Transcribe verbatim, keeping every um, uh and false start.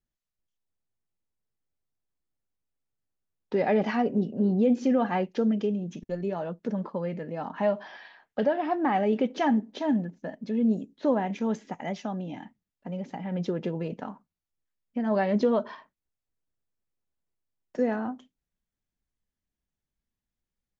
对，而且它你你腌鸡肉还专门给你几个料，然后不同口味的料，还有我当时还买了一个蘸蘸的粉，就是你做完之后撒在上面，把那个撒上面就有这个味道。天呐，我感觉就对啊，